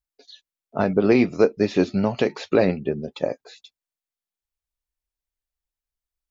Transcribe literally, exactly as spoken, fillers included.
I believe that this is not explained in the text.